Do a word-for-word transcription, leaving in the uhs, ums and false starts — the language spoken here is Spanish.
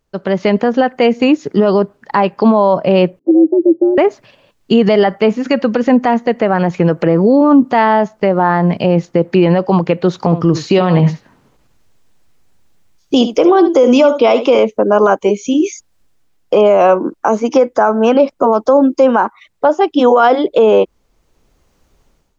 Cuando presentas la tesis, luego hay como eh, tres asesores y de la tesis que tú presentaste te van haciendo preguntas, te van este, pidiendo como que tus conclusiones. Sí, tengo entendido que hay que defender la tesis, eh, así que también es como todo un tema. Pasa que igual... Eh,